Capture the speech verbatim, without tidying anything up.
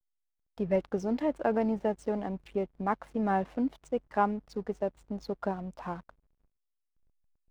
Die Weltgesundheitsorganisation empfiehlt maximal fünfzig Gramm zugesetzten Zucker am Tag.